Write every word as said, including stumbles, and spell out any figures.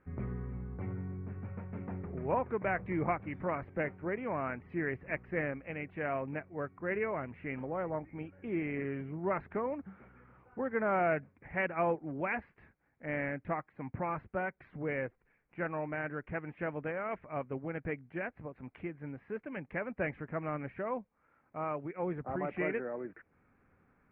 Welcome back to Hockey Prospect Radio on Sirius X M N H L Network Radio. I'm Shane Malloy. Along with me is Russ Cohn. We're going to head out west and talk some prospects with General Manager Kevin Cheveldayoff of the Winnipeg Jets about some kids in the system. And Kevin, thanks for coming on the show. Uh, we always appreciate uh, my pleasure. it. Always.